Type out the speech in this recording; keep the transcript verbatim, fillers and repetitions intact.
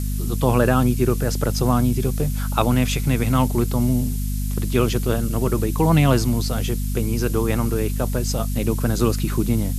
do toho hledání té ropy a zpracování té ropy a on je všechny vyhnal kvůli tomu, tvrdil, že to je novodobý kolonialismus a že peníze jdou jenom do jejich kapes a nejdou k venezuelské chudině.